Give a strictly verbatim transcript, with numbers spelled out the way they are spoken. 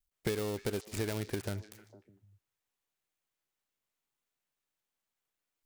pero, pero sí sería muy interesante.